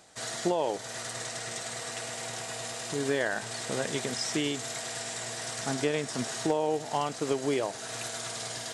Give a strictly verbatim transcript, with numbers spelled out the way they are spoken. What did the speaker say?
flow through there so that you can see I'm getting some flow onto the wheel.